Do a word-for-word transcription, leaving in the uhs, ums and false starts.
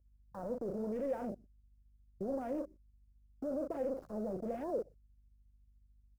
อ่านหนังสือวันนี้หรือยังรู้ไหมเรื่องนี้กลายเป็นข่าวใหญ่ไปแล้ว